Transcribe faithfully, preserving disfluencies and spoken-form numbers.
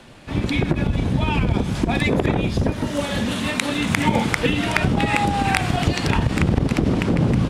Qui le dernier soir avec Félix Chemot à la deuxième position et il nous